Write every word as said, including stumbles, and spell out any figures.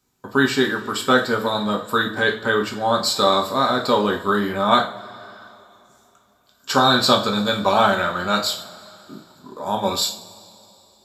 appreciate your perspective on the free pay, pay what you want stuff. I, I totally agree. You know, I trying something and then buying. I mean, that's almost